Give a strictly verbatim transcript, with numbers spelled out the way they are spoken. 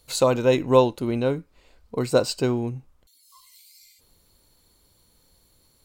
sided eight rolled, do we know? Or is that still...